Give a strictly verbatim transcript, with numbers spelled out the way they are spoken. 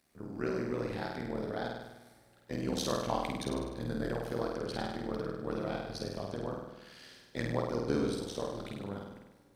they're really, really happy where they're at, and you'll start talking to them, and then they don't feel like they're as happy where they're, where they're at as they thought they were. And what they'll do is they'll start looking around.